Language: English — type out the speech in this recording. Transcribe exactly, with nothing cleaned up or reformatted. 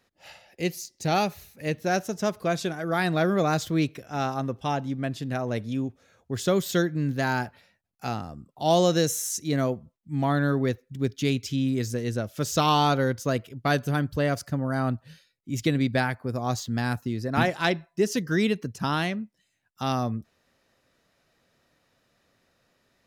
It's tough. It's that's a tough question. I, Ryan, I remember last week uh, on the pod, you mentioned how like you were so certain that um, all of this, you know, Marner with, with J T is a, is a facade, or it's like by the time playoffs come around, he's going to be back with Auston Matthews. And I, I disagreed at the time. Um,